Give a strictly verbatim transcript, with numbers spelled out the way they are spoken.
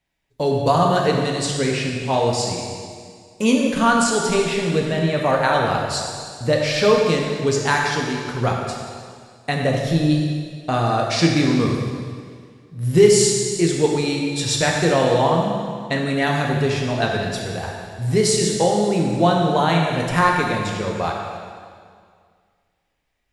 Obama administration policy, in consultation with many of our allies, that Shokin was actually corrupt and that he uh, should be removed. This is what we suspected all along, and we now have additional evidence for that. This is only one line of attack against Joe Biden.